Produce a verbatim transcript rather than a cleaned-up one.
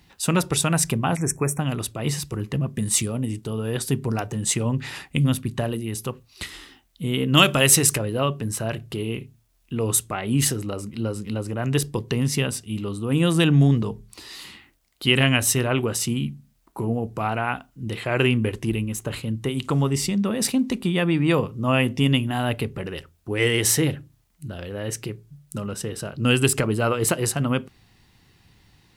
Son las personas que más les cuestan a los países por el tema pensiones y todo esto y por la atención en hospitales y esto. Eh, no me parece descabellado pensar que los países, las, las, las grandes potencias y los dueños del mundo quieran hacer algo así como para dejar de invertir en esta gente y como diciendo, es gente que ya vivió, no tienen nada que perder. Puede ser. La verdad es que no lo sé, esa, no es descabellado, esa, esa no me...